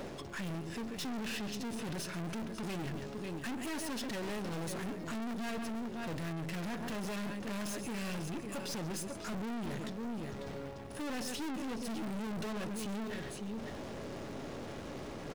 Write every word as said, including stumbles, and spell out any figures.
Ein Füppchen Geschichte für das Handtuch bringen. An erster Stelle soll es ein Anreiz für deinen Charakter sein, dass er sie Observist abonniert. Für das vierundvierzig Millionen Dollar Ziel